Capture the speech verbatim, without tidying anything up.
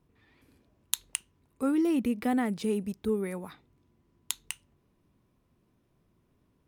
Orílẹ̀-èdè Ghana jẹ́ ibi tó rẹwà.